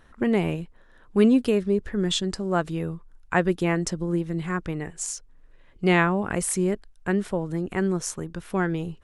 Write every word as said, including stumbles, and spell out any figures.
Renee, when you gave me permission to love you, I began to believe in happiness. Now I see it unfolding endlessly before me.